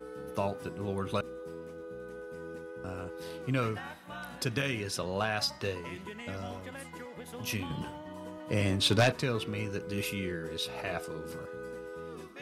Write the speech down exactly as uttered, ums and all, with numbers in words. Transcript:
thought that the Lord's like, uh, you know, today is the last day of June. And so that tells me that this year is half over.